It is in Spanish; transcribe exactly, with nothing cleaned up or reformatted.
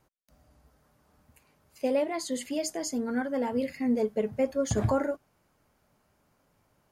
Celebra sus fiestas en honor de la Virgen del Perpetuo Socorro.